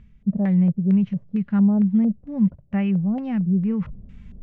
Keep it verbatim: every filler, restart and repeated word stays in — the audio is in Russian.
Центральный эпидемический командный пункт Тайваня объявил